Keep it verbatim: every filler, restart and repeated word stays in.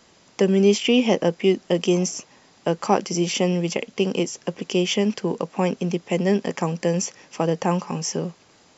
the ministry had appealed against A court decision rejecting its application to appoint independent accountants for the Town Council